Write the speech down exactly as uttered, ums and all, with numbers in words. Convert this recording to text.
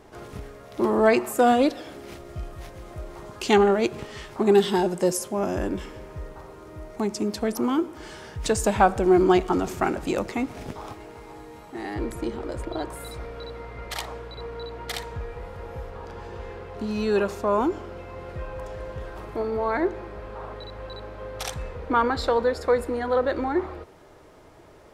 Right side, camera right, we're gonna have this one pointing towards mom, just to have the rim light on the front of you, okay? And see how this looks. Beautiful. One more. Mama, shoulders towards me a little bit more.